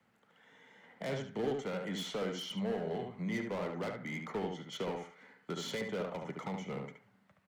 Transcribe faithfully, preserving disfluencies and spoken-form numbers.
As Balta is so small, nearby Rugby calls itself the centre of the continent.